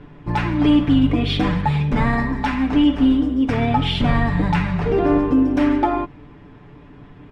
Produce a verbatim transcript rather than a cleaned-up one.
哪里比得上，哪里比得上？